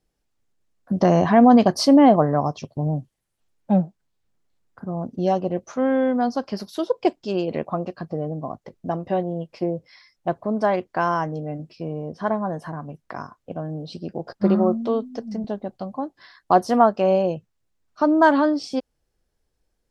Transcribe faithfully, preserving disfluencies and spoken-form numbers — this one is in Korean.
근데 할머니가 치매에 걸려가지고 응. 그런 이야기를 풀면서 계속 수수께끼를 관객한테 내는 것 같아. 남편이 그 약혼자일까 아니면 그 사랑하는 사람일까 이런 식이고 그리고 또 음, 특징적이었던 건 마지막에 한날 한시